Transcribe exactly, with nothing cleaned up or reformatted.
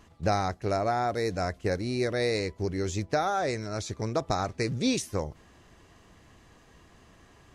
da acclarare, da chiarire, curiosità, e nella seconda parte, visto